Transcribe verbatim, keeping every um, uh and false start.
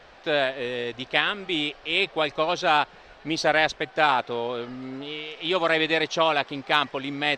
eh, di cambi e qualcosa mi sarei aspettato. Io vorrei vedere Colak in campo lì in mezzo